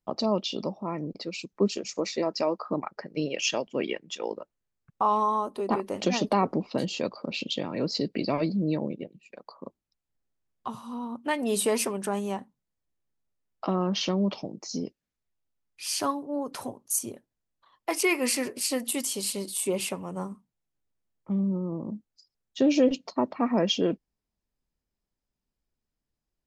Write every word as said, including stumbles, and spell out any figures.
考教职的话，你就是不只说是要教课嘛，肯定也是要做研究的。哦，对对对，大就是那大部分学科是这样，尤其比较应用一点的学科。哦，那你学什么专业？呃，生物统计。生物统计。哎，这个是是具体是学什么呢？嗯，就是它它还是